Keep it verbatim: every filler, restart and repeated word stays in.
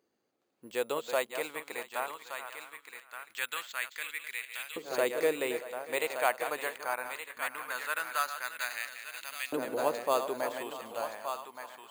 ਜਦੋਂ ਸਾਈਕਲ ਵਿਕਰੇਤਾ ਜਦੋਂ ਸਾਈਕਲ ਵਿਕਰੇਤਾ ਸਾਈਕਲ ਲਈ ਮੇਰੇ ਘੱਟ ਬਜਟ ਕਾਰਨ ਮੈਨੂੰ ਨਜ਼ਰਅੰਦਾਜ਼ ਕਰਦਾ ਹੈ ਤਾਂ ਮੈਨੂੰ ਬਹੁਤ ਫਾਲਤੂ ਮਹਿਸੂਸ ਹੁੰਦਾ ਹੈ।